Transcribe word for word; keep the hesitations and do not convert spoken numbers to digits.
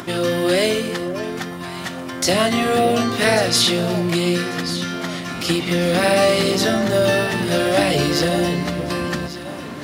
Your way down your road and past your gates. Keep your eyes on the horizon.